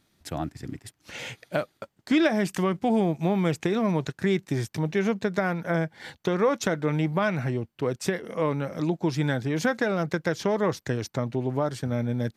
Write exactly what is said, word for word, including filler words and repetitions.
se on antisemitismi. Kyllä heistä voi puhua mun mielestä ilman muuta kriittisesti, mutta jos otetaan, tuo Rothschild on niin vanha juttu, että se on luku sinänsä. Jos ajatellaan tätä Sorosta, josta on tullut varsinainen näitä